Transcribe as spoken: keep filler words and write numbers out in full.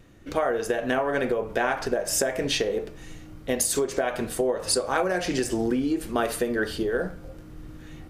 Part is that now we're going to go back to that second shape and switch back and forth. So I would actually just leave my finger here